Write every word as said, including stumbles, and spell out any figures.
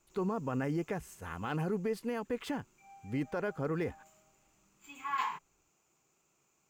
सस्तोमा बनाइएका सामानहरू बेच्ने अपेक्षा वितरकहरूले